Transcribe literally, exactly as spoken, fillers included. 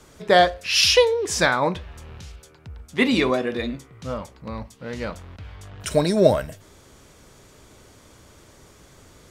that shing sound. Video editing. Oh, well, there you go. twenty-one.